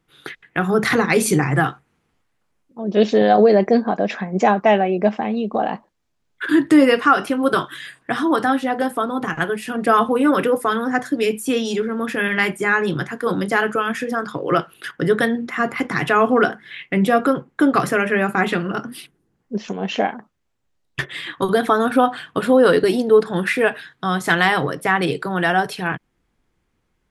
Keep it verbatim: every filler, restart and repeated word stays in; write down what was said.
然后他俩一起来的。我就是为了更好的传教，带了一个翻译过来。对对，怕我听不懂。然后我当时还跟房东打了个声招呼，因为我这个房东他特别介意，就是陌生人来家里嘛，他给我们家都装上摄像头了，我就跟他他打招呼了。你知道更更搞笑的事儿要发生了。什么事儿？我跟房东说，我说我有一个印度同事，嗯、想来我家里跟我聊聊天儿。